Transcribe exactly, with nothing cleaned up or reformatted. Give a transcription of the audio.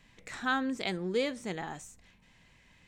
comes and lives in us.